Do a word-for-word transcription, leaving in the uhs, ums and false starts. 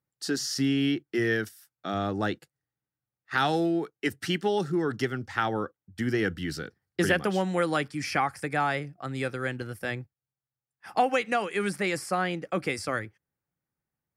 to see if, uh, like, how, if people who are given power, do they abuse it? Is that much. the one where, like, you shock the guy on the other end of the thing? Oh, wait, no, it was they assigned, okay, sorry.